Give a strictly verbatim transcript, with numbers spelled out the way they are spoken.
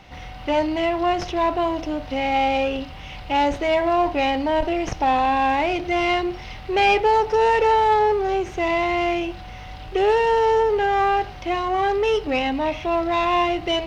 Then there was trouble to pay, as their old grandmother spied them. Mabel could only say, "Do not tell on me, Grandma, for I've been